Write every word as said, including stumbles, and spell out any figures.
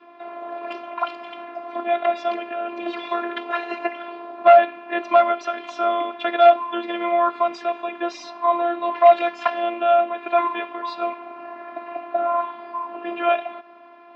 I sound like a news reporter, but it's my website, so check it out. There's going to be more fun stuff like this on their little projects and uh, my photography, of course, so uh, hope you enjoy it.